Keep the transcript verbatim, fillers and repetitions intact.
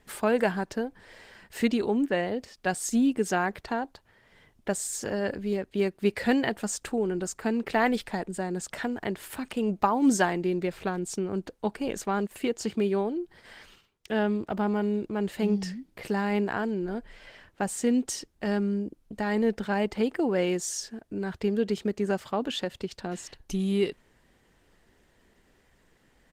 Folge hatte für die Umwelt, dass sie gesagt hat, dass äh, wir, wir, wir können etwas tun und das können Kleinigkeiten sein. Es kann ein fucking Baum sein, den wir pflanzen. Und okay, es waren vierzig Millionen, ähm, aber man, man fängt mhm. klein an. Ne? Was sind ähm, deine drei Takeaways, nachdem du dich mit dieser Frau beschäftigt hast? Die